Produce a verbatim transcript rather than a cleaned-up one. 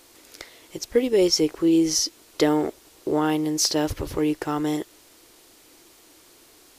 It's pretty basic. Please don't whine and stuff before you comment.